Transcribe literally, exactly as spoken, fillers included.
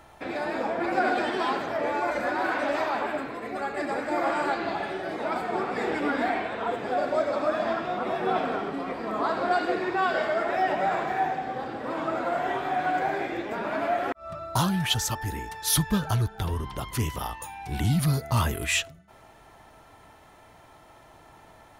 ආයුෂ සපිරේ සුප අලුත් අවුරුද්දක් වේවා. ලීව ආයුෂ්.